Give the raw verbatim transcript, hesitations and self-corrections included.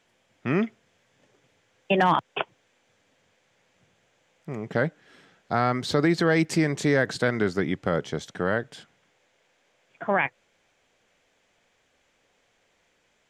Hmm? Not. Okay. Um, so these are A T and T extenders that you purchased, correct? Correct.